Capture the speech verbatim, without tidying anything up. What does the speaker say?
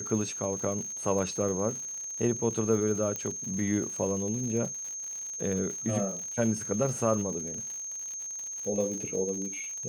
kılıç kalkan savaşlar var. Harry Potter'da böyle daha çok büyü falan olunca e, Yüzük Ha, kendisi kadar sarmadı beni. olabilir olabilir.